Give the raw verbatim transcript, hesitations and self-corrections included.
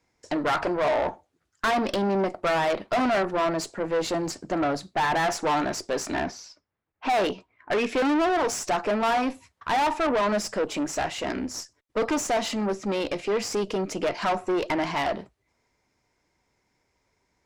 and rock and roll. I'm Amy McBride, owner of Wellness Provisions, the most badass wellness business. Hey, are you feeling a little stuck in life? I offer wellness coaching sessions. Book a session with me if you're seeking to get healthy and ahead.